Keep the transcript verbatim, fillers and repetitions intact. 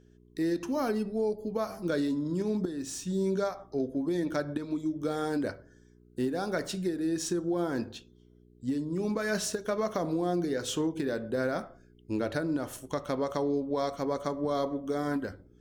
etwalibwa okuba nga ye nnyumba esinga okuba enkadde mu Uganda era nga kigereesebwa nti ye nnyumba ya Ssekabaka Mwanga yasookera ddala nga tannafuuka kabaka w'obwakabaka bwa Buganda.